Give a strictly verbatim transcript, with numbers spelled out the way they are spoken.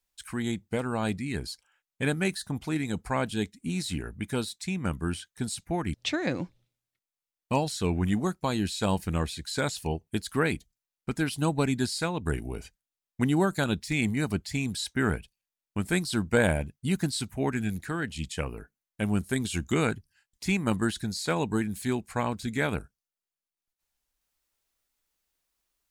create better ideas, and it makes completing a project easier because team members can support each other. True. Also, when you work by yourself and are successful, it's great, but there's nobody to celebrate with. When you work on a team, you have a team spirit. When things are bad, you can support and encourage each other. And when things are good, team members can celebrate and feel proud together.